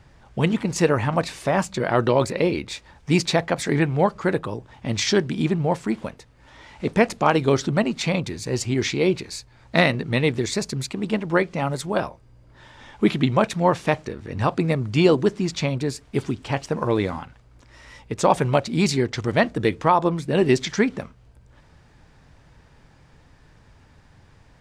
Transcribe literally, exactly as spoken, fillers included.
When you consider how much faster our dogs age, these checkups are even more critical and should be even more frequent. A pet's body goes through many changes as he or she ages, and many of their systems can begin to break down as well. We could be much more effective in helping them deal with these changes if we catch them early on. It's often much easier to prevent the big problems than it is to treat them.